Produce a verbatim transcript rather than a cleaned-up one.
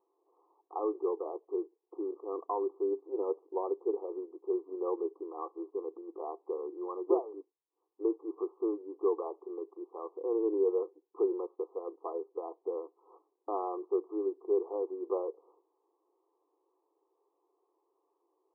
I would go back to Toontown. Obviously, you know, it's a lot of kid heavy because you know Mickey Mouse is going to be back there. You want to go right. to Mickey for sure. You go back to Mickey's house and any of the pretty much the Fab Five back there. Um, so it's really kid heavy, but